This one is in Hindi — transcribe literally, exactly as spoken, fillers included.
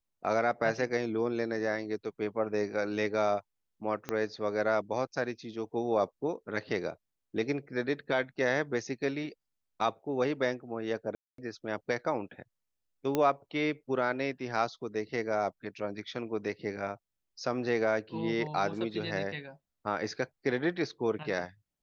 अगर आप हाँ, पैसे कहीं लोन लेने जाएंगे तो पेपर देगा लेगा, मोटरेज वगैरह बहुत सारी चीजों को वो आपको रखेगा। लेकिन क्रेडिट कार्ड क्या है, बेसिकली आपको वही बैंक मुहैया करेगा जिसमें आपका अकाउंट है। तो वो आपके पुराने इतिहास को देखेगा, आपके ट्रांजैक्शन को देखेगा, समझेगा कि ये ओहो वो आदमी सब जो चीजें है, देखेगा। हाँ, इसका क्रेडिट स्कोर क्या हाँ है।